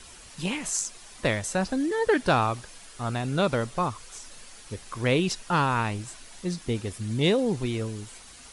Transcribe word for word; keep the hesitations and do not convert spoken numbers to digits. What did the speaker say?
Yes, there sat another dog on another box, with great eyes as big as mill wheels.